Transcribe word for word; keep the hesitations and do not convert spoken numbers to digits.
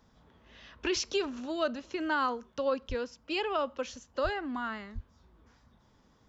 прыжки в воду финал токио с первого по шестое мая